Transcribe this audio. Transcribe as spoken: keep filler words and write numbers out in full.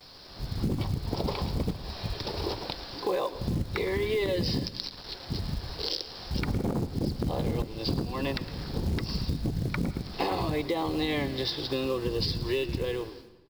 Well, here he is. Spotted him this morning. Way down there, and just was going to go to this ridge right over.